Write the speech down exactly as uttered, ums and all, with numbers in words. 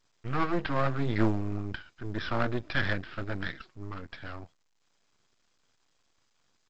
Another driver yawned and decided to head for the next motel.